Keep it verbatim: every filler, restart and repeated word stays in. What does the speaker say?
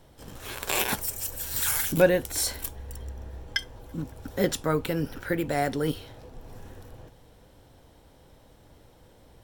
But it's it's broken pretty badly.